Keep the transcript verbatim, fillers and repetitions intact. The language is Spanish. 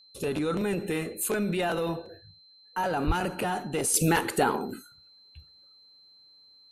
Posteriormente fue enviado a la marca de SmackDown.